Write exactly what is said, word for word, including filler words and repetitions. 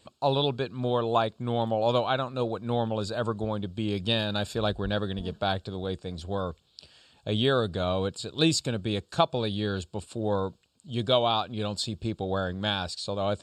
a little bit more like normal, although I don't know what normal is ever going to be again. I feel like we're never going to get back to the way things were a year ago. It's at least going to be a couple of years before you go out and you don't see people wearing masks, although I, th-